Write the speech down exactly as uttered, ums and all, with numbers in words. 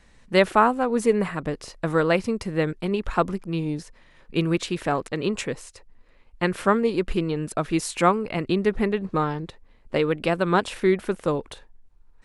Their father was in the habit of relating to them any public news in which he felt an interest, and from the opinions of his strong and independent mind they would gather much food for thought.